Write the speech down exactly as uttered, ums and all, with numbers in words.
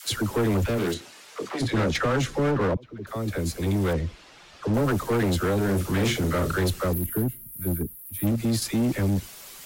this recording with others, but please do not charge for it or alter the contents in any way. For more recordings or other information about Grace Bible Church, visit G B C M